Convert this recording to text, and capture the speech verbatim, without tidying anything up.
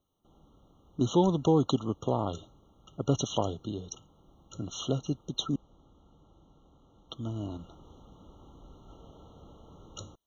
Before the boy could reply, a butterfly appeared and fluttered between the man.